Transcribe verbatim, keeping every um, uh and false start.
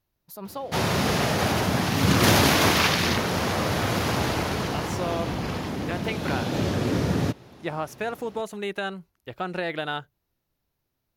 som så. Alltså, jag har tänkt på det här. Jag har spelat fotboll som liten, jag kan reglerna.